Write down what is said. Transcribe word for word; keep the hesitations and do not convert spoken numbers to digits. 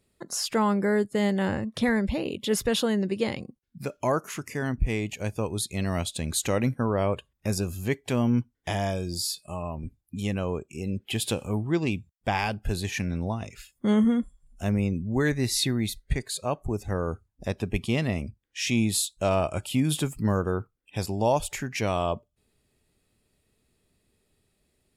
stronger than uh, Karen Page, especially in the beginning. The arc for Karen Page I thought was interesting, starting her out as a victim, as, um, you know, in just a, a really bad position in life. Mm-hmm. I mean, where this series picks up with her at the beginning, she's uh, accused of murder, has lost her job,